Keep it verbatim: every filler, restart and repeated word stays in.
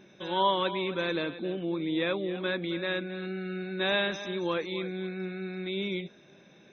غالب لكم اليوم من الناس وإني